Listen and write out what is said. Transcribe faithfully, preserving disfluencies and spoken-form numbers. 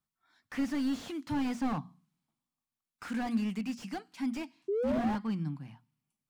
그래서 이 쉼터에서 그러한 일들이 지금 현재 일어나고 있는 거예요.